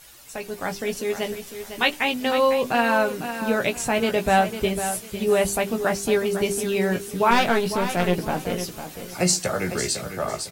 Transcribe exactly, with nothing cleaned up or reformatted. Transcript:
cyclocross racers. And Mike, I know um, you're excited about this U S Cyclocross Series this year. Why are you so excited about this? I started racing cross